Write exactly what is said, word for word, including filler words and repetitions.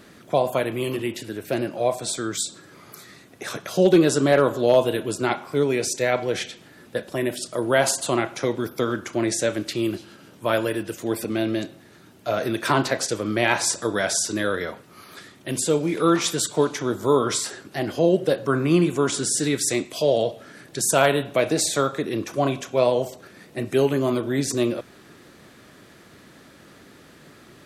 qualified immunity to the defendant officers, holding as a matter of law that it was not clearly established that plaintiff's arrests on October third, twenty seventeen violated the Fourth Amendment uh, in the context of a mass arrest scenario. And so we urge this court to reverse and hold that Bernini versus City of Saint Paul, decided by this circuit in twenty twelve and building on the reasoning of